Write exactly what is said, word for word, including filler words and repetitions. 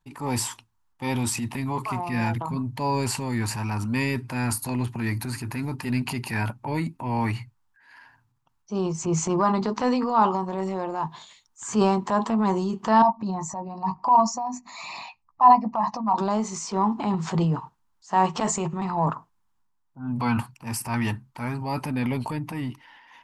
Digo eso, pero sí tengo que quedar Bueno, con todo eso hoy, o sea, las metas, todos los proyectos que tengo tienen que quedar hoy o hoy. sí, sí, sí. Bueno, yo te digo algo, Andrés, de verdad. Siéntate, medita, piensa bien las cosas para que puedas tomar la decisión en frío. Sabes que así es mejor. Mm, Bueno, está bien. Entonces voy a tenerlo en cuenta